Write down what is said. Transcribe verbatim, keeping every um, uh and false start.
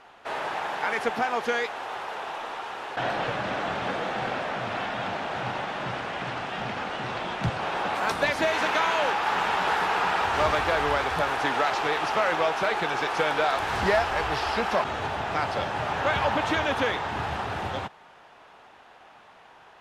And it's a penalty. And this is a goal! Well, they gave away the penalty rashly. It was very well taken, as it turned out. Yeah, it was super. Matter. Great opportunity.